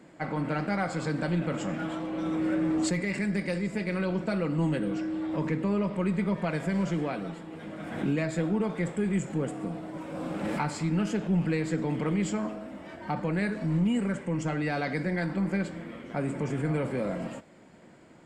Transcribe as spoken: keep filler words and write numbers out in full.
A contratar a sesenta mil personas. Sé que hay gente que dice que no le gustan los números o que todos los políticos parecemos iguales. Le aseguro que estoy dispuesto a, si no se cumple ese compromiso, a poner mi responsabilidad, la que tenga entonces, a disposición de los ciudadanos.